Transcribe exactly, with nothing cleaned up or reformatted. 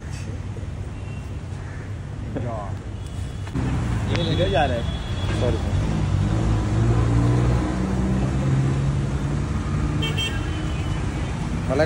ये लेकर जा रहा है सॉरी